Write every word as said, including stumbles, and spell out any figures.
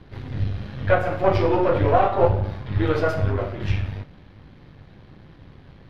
Kad sam počeo lupati ovako, bilo je sasvim druga priča.